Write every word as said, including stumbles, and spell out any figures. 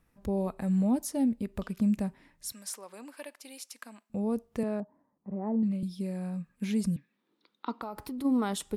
по эмоциям и по каким-то смысловым характеристикам от реальной жизни. А как ты думаешь,